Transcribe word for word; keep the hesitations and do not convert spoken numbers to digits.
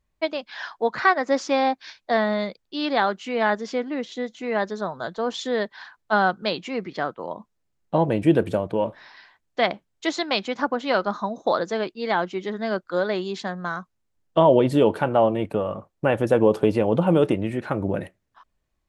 确定，我看的这些，嗯、医疗剧啊，这些律师剧啊，这种的都是呃美剧比较多。哦，美剧的比较多。对，就是美剧，它不是有一个很火的这个医疗剧，就是那个格雷医生吗？哦，我一直有看到那个麦飞在给我推荐，我都还没有点进去看过呢。